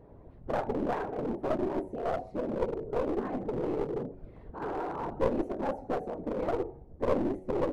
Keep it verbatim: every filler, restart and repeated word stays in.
para criar informação bem mais do mesmo. A Polícia Classificação tem três